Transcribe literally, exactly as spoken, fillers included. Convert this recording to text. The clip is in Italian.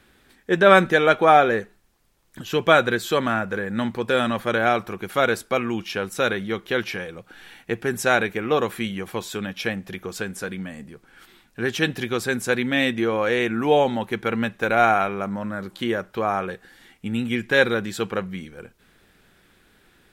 e davanti alla quale suo padre e sua madre non potevano fare altro che fare spallucce, alzare gli occhi al cielo e pensare che il loro figlio fosse un eccentrico senza rimedio. L'eccentrico senza rimedio è l'uomo che permetterà alla monarchia attuale in Inghilterra di sopravvivere.